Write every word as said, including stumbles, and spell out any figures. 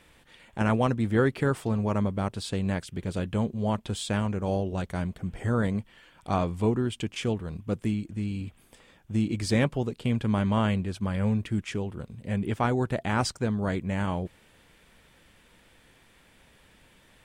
And I want to be very careful in what I'm about to say next, because I don't want to sound at all like I'm comparing uh, voters to children. But the the the example that came to my mind is my own two children. And if I were to ask them right now,